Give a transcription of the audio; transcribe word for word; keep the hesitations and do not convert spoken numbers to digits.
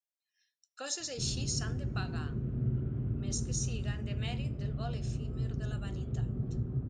Coses així s'han de pagar, més que siga en demèrit del vol efímer de la vanitat.